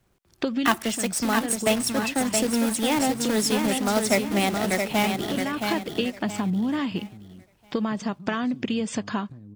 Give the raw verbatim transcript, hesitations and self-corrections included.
After six months, Banks returned to Louisiana to resume his military command under Canby. लाखात एक असा मोर आहे, तो माझा प्राणप्रिय सखा